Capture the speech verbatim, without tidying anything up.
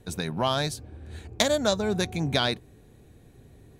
as they rise, and another that can guide